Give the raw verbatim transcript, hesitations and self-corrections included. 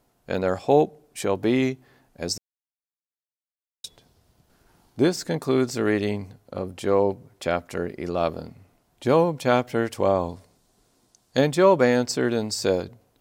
and their hope shall be as the first. This concludes the reading of Job chapter eleven. Job chapter twelve. And Job answered and said,